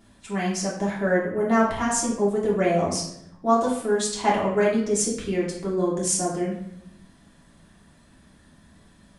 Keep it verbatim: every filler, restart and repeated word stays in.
Ranks of the herd were now passing over the rails, while the first had already disappeared below the southern.